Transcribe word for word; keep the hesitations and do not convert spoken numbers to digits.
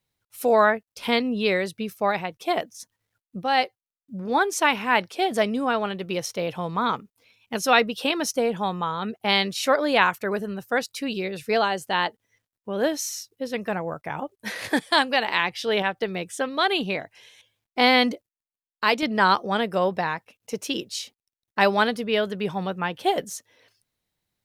for ten years before I had kids. But once I had kids, I knew I wanted to be a stay-at-home mom. And so I became a stay-at-home mom, and shortly after, within the first two years, realized that, well, this isn't going to work out. I'm going to actually have to make some money here. And I did not want to go back to teach. I wanted to be able to be home with my kids.